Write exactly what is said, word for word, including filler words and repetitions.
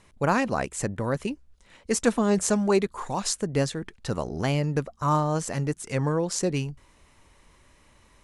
"What I'd like," said Dorothy, "is to find some way to cross the desert to the land of Oz and its Emerald City."